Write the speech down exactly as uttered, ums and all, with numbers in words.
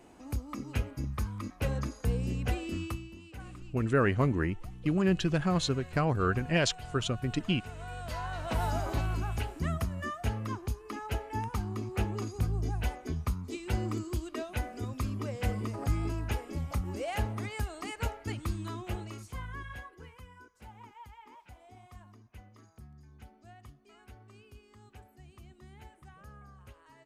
When very hungry, he went into the house of a cowherd and asked for something to eat.